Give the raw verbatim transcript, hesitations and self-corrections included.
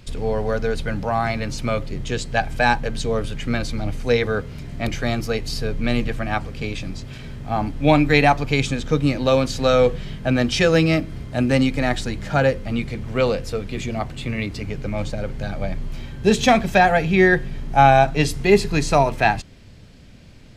or whether it's been brined and smoked, it just, that fat absorbs a tremendous amount of flavor and translates to many different applications. Um, one great application is cooking it low and slow and then chilling it, and then you can actually cut it and you can grill it, so it gives you an opportunity to get the most out of it that way. This chunk of fat right here uh, is basically solid fat.